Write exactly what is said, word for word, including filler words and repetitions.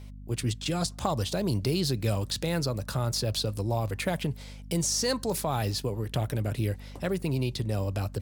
which was just published, I mean days ago, expands on the concepts of the law of attraction and simplifies what we're talking about here, everything you need to know about the